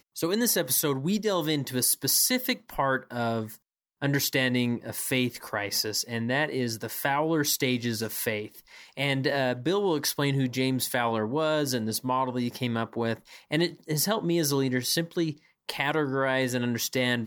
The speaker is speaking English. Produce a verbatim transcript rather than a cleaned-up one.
So in this episode, we delve into a specific part of understanding a faith crisis, and that is the Fowler stages of faith. And uh, Bill will explain who James Fowler was and this model that he came up with, and it has helped me as a leader simply categorize and understand